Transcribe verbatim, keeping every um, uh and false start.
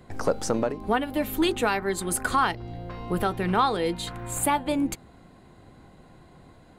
clip somebody. One of their fleet drivers was caught, without their knowledge, seven